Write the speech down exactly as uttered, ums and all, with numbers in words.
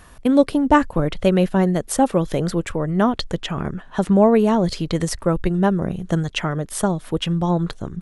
In looking backward, they may find that several things which were not the charm have more reality to this groping memory than the charm itself which embalmed them.